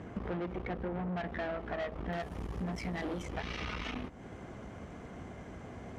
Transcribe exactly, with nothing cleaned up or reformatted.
Su política tuvo un marcado carácter nacionalista.